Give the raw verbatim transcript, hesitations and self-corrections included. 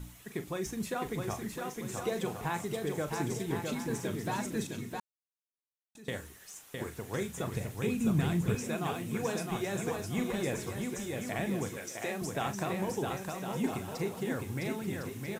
Marketplace and shopping carts. Schedule package pickups and see your cheapest and fastest carriers with rates up to eighty-nine percent off U S P S and U P S rates. And with Stamps dot com mobile app, you can take care of mailing